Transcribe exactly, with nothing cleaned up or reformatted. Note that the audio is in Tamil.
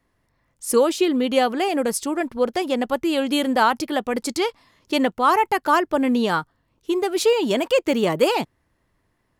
சோசியல் மீடியாவுல என்னோட ஸ்டூடண்ட் ஒருத்தன் என்னப் பத்தி எழுதியிருந்த ஆர்டிகிள படிச்சுட்டு என்ன பாராட்ட கால் பண்ணுனியா? இந்த விஷயம் எனக்கே தெரியாதே!